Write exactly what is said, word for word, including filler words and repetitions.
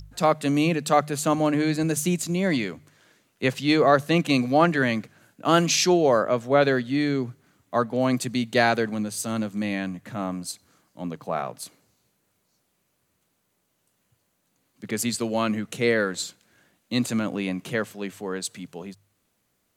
talk to me, to talk to someone who's in the seats near you. If you are thinking, wondering, unsure of whether you are going to be gathered when the Son of Man comes on the clouds. Because he's the one who cares intimately and carefully for his people. He's